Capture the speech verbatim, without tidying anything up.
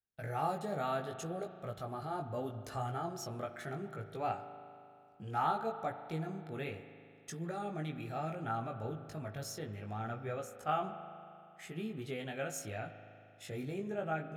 राजराजचोळप्रथमः बौद्धानां संरक्षणं कृत्वा नागपट्टिनम्पुरे चूडामणिविहार नाम बौद्धमठस्य निर्माणव्यवस्थां श्रीविजयनगरस्य शैलेन्द्रराज्ञः